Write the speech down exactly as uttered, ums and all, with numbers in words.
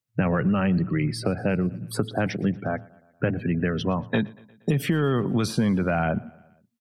Now we're at nine degrees, so it had a substantial impact benefiting there as well. And if you're listening to that